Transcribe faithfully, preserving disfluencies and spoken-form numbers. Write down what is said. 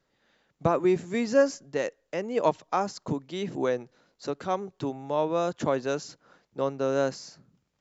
but with reasons that any of us could give when succumb to moral choices nonetheless